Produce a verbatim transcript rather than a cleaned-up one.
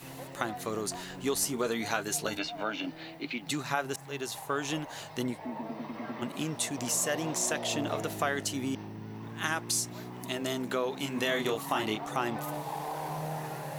Prime Photos, you'll see whether you have this latest version. If you do have this latest version, then you can go into the settings section of the Fire T V apps, and then go in there, you'll find a Prime